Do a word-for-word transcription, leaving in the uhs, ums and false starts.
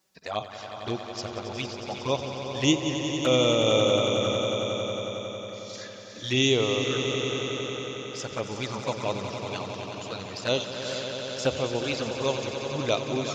et cetera. Donc ça favorise encore les, euh, les euh, ça favorise encore, pardon, je regarde, je reçois des messages, ça favorise encore du coup la hausse